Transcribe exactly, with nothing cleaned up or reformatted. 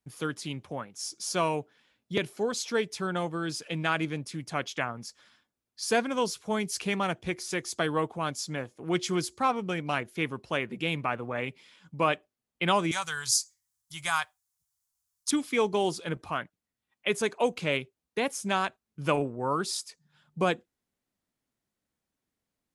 thirteen points. So he had four straight turnovers and not even two touchdowns. Seven of those points came on a pick six by Roquan Smith, which was probably my favorite play of the game, by the way. But in all the others, you got two field goals and a punt. It's like, okay, that's not the worst, but